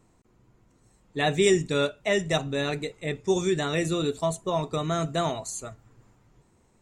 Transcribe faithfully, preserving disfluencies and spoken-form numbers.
La ville de Helderberg est pourvue d'un réseau de transports en commun dense.